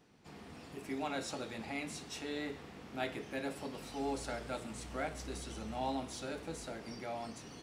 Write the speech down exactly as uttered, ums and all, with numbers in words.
If you want to sort of enhance the chair, make it better for the floor so it doesn't scratch, this is a nylon surface so it can go onto